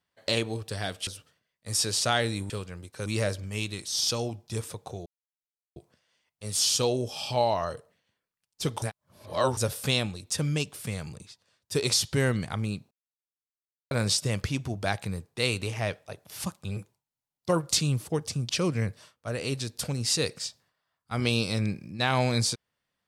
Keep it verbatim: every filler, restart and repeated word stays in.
able to have children in society with children because we has made it so difficult and so hard to grow as a family, to make families, to experiment. I mean, I understand people back in the day, they had like fucking thirteen, fourteen children by the age of twenty-six. I mean, and now in